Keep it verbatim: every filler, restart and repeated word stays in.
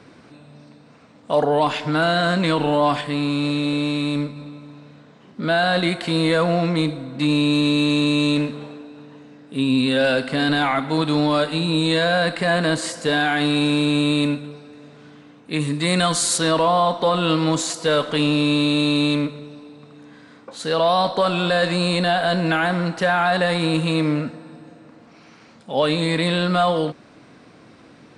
الرحمن الرحيم مالك يوم الدين إياك نعبد وإياك نستعين اهدنا الصراط المستقيم صراط الذين أنعمت عليهم غير المغضوب